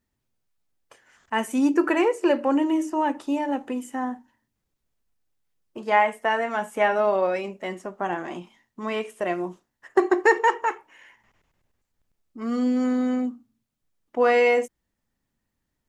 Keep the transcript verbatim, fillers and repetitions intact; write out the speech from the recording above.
¿Así tú crees? ¿Le ponen eso aquí a la pizza? Ya está demasiado intenso para mí, muy extremo. Mm, pues